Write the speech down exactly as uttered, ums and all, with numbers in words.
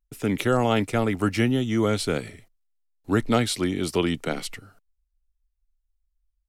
in Caroline County, Virginia, U S A. Rick Nicely is the lead pastor.